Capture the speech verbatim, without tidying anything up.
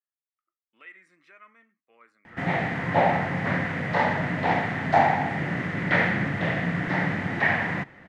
Ladies and gentlemen, boys and girls.